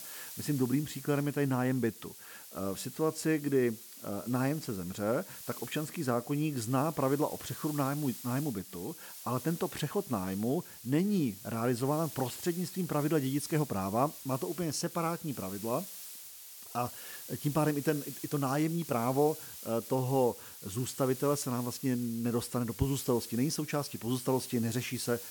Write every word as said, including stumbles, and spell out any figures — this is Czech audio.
Myslím, dobrým příkladem je tady nájem bytu. V situaci, kdy nájemce zemře, tak občanský zákoník zná pravidla o přechodu nájmu, nájmu bytu, ale tento přechod nájmu není realizován prostřednictvím pravidla dědického práva, má to úplně separátní pravidla a tím pádem i, ten, i to nájemní právo toho zůstavitele se nám vlastně nedostane do pozůstalosti. Není součástí pozůstalosti, neřeší se